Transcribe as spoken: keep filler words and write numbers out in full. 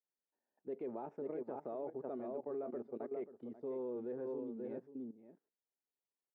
de que va a ser rechazado justamente por la persona que quiso desde su niñez